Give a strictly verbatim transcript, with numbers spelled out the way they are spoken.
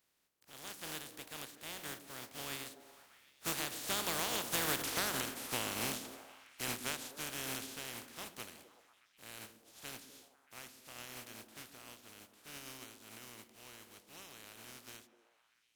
A lesson that has become a standard for employees who have some or all of their retirement funds invested in the same company. And since I signed in two thousand two as a new employee with Lilly, I knew this